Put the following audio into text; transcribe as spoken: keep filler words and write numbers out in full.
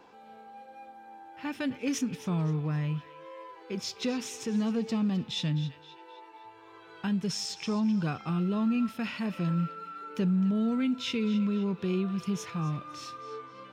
Heaven isn't far away. It's just another dimension. And the stronger our longing for heaven, the more in tune we will be with his heart.